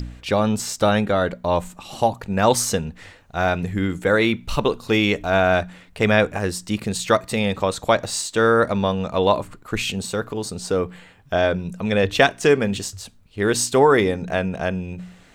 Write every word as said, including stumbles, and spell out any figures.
Jon Steingard of Hawk Nelson, um, who very publicly uh, came out as deconstructing and caused quite a stir among a lot of Christian circles. And so um, I'm going to chat to him and just hear his story and and and